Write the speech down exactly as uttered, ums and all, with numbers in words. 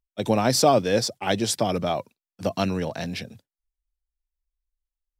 Like when I saw this, I just thought about the Unreal Engine.